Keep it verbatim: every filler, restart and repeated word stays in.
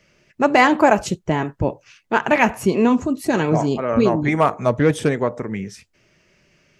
Vabbè, ancora c'è tempo. Ma ragazzi, non funziona No, così. allora no, Quindi, prima, no, prima ci sono i quattro mesi.